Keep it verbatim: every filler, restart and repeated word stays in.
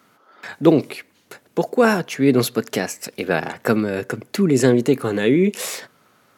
Donc, pourquoi tu es dans ce podcast ? Eh ben, comme, euh, comme tous les invités qu'on a eus,